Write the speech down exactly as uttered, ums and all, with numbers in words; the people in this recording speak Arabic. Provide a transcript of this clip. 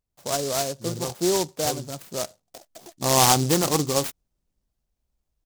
وايوه ايوه، تطبخ جربت فيه وبتعمل في جربت. نفس الوقت. اه عندنا أرج أصلا.